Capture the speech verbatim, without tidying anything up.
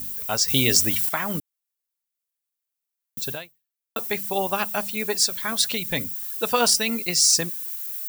as he is the founder today. But before that, a few bits of housekeeping. The first thing is simple.